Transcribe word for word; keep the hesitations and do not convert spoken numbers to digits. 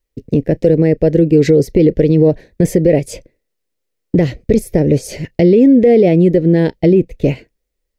которые мои подруги уже успели про него насобирать. Да, представлюсь. Линда Леонидовна Литке.